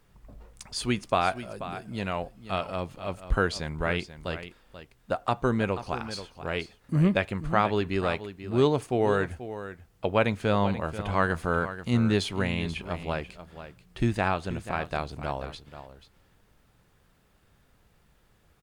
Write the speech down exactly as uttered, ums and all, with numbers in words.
sweet spot, sweet spot uh, you know, uh, of of person, of right? Person, like, right? Like the upper middle, upper class, middle class, right? Mm-hmm. That can probably, mm-hmm. be, like, probably be like, we'll afford, we'll afford a wedding film a wedding or a photographer, photographer in this range, in this range of like, of like two thousand to five thousand dollars.